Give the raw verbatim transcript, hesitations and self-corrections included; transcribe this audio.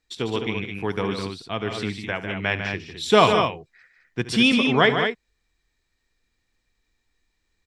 still looking for those other seeds that we mentioned. So the team right